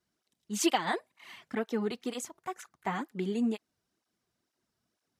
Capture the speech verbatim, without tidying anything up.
이 시간 그렇게 우리끼리 속닥속닥 밀린